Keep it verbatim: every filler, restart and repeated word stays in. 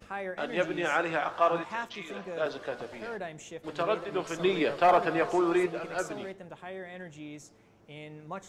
أن يبني عليها عقار التأجيل لا زكاة فيها. متردد في النية، تارة يقول يريد أن أبني